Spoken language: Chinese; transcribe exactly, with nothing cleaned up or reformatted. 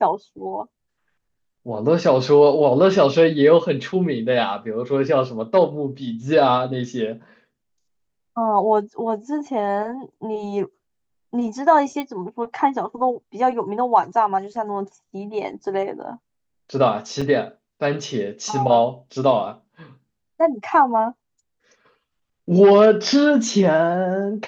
小说。网络小说，网络小说也有很出名的呀，比如说像什么《盗墓笔记》啊那些。嗯，我我之前你你知道一些怎么说看小说的比较有名的网站吗？就像那种起点之类的。知道啊，起点、番茄、七猫，知道啊。那你看吗？我之前